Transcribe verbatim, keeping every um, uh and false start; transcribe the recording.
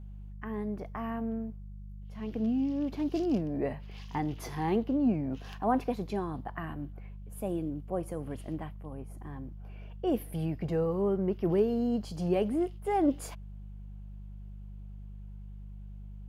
and um, tank-a-new, tank-a-new, and tank-a-new. I want to get a job um, saying voiceovers in that voice. Um, if you could all make your way to the exit and